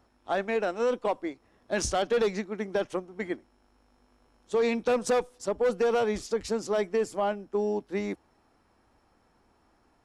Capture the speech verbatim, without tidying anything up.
I made another copy and started executing that from the beginning. So in terms of, suppose there are instructions like this, one, two, three,